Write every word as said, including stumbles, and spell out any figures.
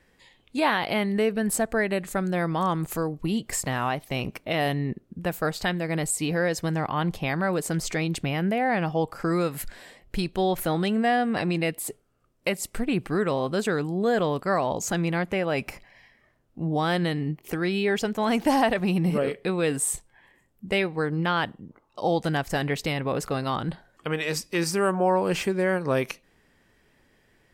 Yeah, and they've been separated from their mom for weeks now, I think. And the first time they're going to see her is when they're on camera with some strange man there and a whole crew of people filming them. I mean, it's it's pretty brutal. Those are little girls. I mean, aren't they like one and three or something like that? I mean, right. it, it was, they were not old enough to understand what was going on. I mean, is is there a moral issue there? Like,